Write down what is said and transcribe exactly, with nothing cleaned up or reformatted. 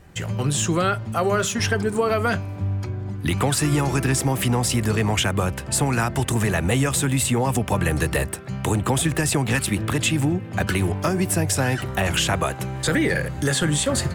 On me dit souvent, avoir su, je serais venu te voir avant. Les conseillers en redressement financier de Raymond Chabot sont là pour trouver la meilleure solution à vos problèmes de dette. Pour une consultation gratuite près de chez vous, appelez au un huit cinq cinq R Chabot. Vous savez, euh, la solution, c'est